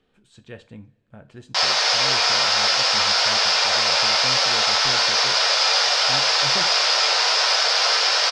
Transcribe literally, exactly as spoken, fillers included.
suggesting uh, to listen to it. I always feel like I've often had contact with it, so it's nice to be able to hear it. And I think